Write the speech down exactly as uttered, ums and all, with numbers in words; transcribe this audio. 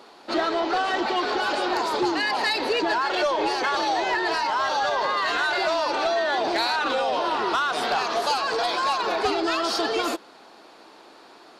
Siamo mai toccato nessuno! Ah, stai zitto! Carlo! Carlo! Carlo! Carlo! Basta! Io non ho toccato